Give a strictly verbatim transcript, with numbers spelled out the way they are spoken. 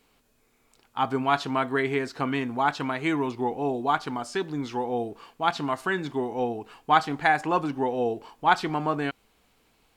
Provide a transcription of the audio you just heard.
I've been watching my gray hairs come in, watching my heroes grow old, watching my siblings grow old, watching my friends grow old, watching past lovers grow old, watching my mother and